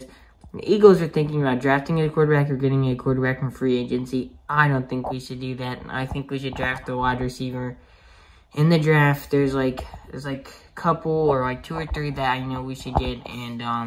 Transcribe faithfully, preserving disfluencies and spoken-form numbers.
The Eagles are thinking about drafting a quarterback or getting a quarterback from free agency. I don't think we should do that. I think we should draft a wide receiver. In the draft, there's like there's like a couple or like two or three that I know we should get, and um